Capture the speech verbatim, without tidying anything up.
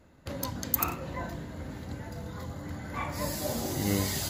ये